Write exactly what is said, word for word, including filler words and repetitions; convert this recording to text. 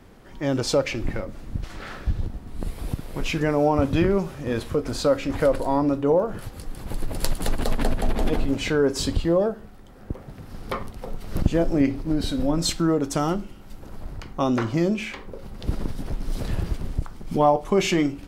and a suction cup. What you're going to want to do is put the suction cup on the door, making sure it's secure. Gently loosen one screw at a time on the hinge while pushing